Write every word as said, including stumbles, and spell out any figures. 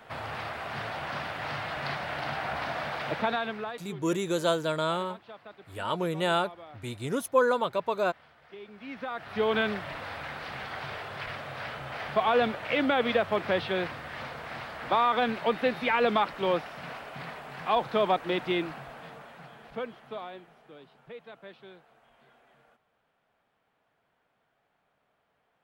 इतली बरी गजाल जाणा, ह्या म्हयन्याक बेगीनूच पडलो म्हाका पगार. Vor allem immer wieder von Peschel waren und sind sie alle machtlos. Auch Torwart Metin. fünf zu eins durch Peter Peschel.